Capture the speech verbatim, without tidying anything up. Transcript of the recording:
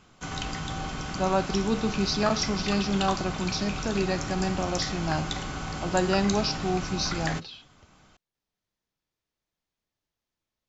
De l'atribut oficial sorgeix un altre concepte directament relacionat: el de llengües cooficials.